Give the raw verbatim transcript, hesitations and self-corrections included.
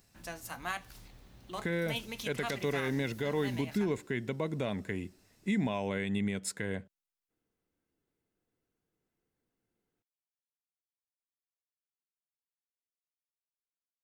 จะสามารถลดไม่ไม่คิดค่าบริการ это которая между горой Бутыловкой да Богданкой и малая немецкая